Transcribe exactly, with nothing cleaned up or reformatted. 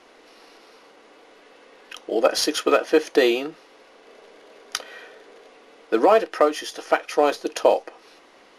or that six with that fifteen, the right approach is to factorise the top.